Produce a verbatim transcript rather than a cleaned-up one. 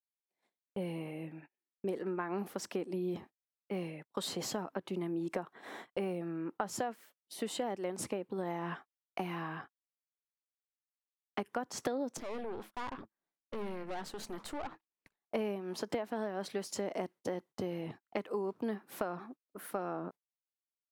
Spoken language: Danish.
øh, mellem mange forskellige øh, processer og dynamikker. Øh, og så f- synes jeg, at landskabet er, er, er et godt sted at tale ud fra øh, versus natur. Øh, så derfor havde jeg også lyst til at, at, øh, at åbne for, for